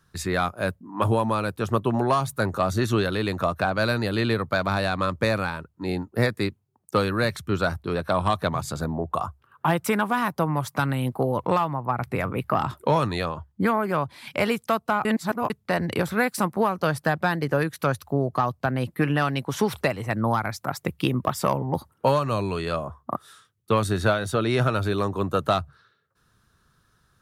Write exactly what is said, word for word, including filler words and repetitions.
Et mä huomaan, että jos mä tuun mun lasten kanssa, Sisu ja Lilin kanssa kävelen ja Lili rupeaa vähän jäämään perään, niin heti toi Rex pysähtyy ja käy hakemassa sen mukaan. Ai, että siinä on vähän tuommoista niin kuin laumavartijan vikaa. On, joo. Joo, joo. Eli tota, jos Rex on puolitoista ja bändit on yksitoista kuukautta, niin kyllä ne on niin kuin suhteellisen nuoresta asti kimpas ollut. On ollut, joo. Tosi, se, se oli ihana silloin, kun tota,